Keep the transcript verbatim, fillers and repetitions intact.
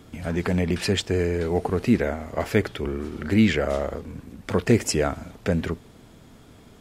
Adică ne lipsește ocrotirea, afectul, grija, protecția pentru